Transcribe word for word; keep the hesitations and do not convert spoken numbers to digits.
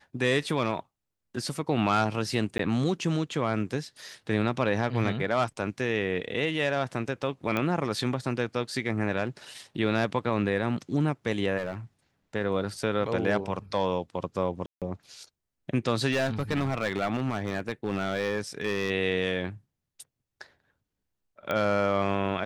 De hecho, bueno, eso fue como más reciente, mucho, mucho antes. Tenía una pareja con la que Ujú. era bastante, ella era bastante tóxica, bueno, una relación bastante tóxica en general y una época donde era una peleadera, pero bueno, se lo pelea Oh, por todo, por todo, por todo. Entonces ya después que nos ujú. arreglamos, imagínate que una vez, eh, ah,